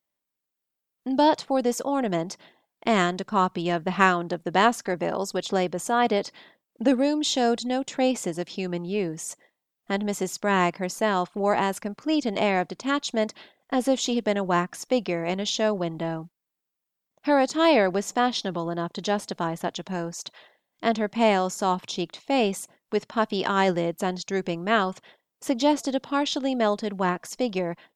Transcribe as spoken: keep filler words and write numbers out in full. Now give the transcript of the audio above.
But for this ornament, and a copy of The Hound of the Baskervilles which lay beside it, the room showed no traces of human use, and Missus Spragg herself wore as complete an air of detachment as if she had been a wax figure in a show window. Her attire was fashionable enough to justify such a post, and her pale, soft-cheeked face, with puffy eyelids and drooping mouth, suggested a partially melted wax figure